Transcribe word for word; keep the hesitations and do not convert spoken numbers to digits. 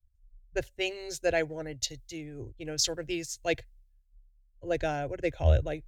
the things that I wanted to do, you know, sort of these, like like, uh, what do they call it? Like